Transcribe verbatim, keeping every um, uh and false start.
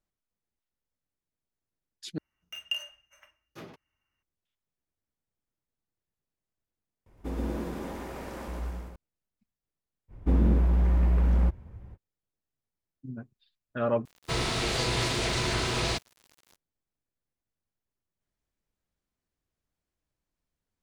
يا رب.